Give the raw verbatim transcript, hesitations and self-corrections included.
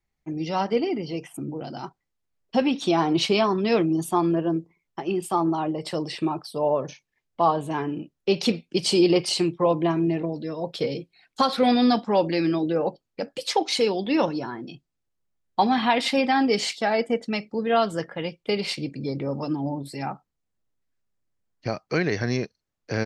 Mücadele edeceksin burada. Tabii ki yani şeyi anlıyorum insanların ha, insanlarla çalışmak zor. Bazen ekip içi iletişim problemleri oluyor, okey. Patronunla problemin oluyor. ok- Ya birçok şey oluyor yani. Ama her şeyden de şikayet etmek bu biraz da karakter işi gibi geliyor bana Oğuz ya. Ya öyle hani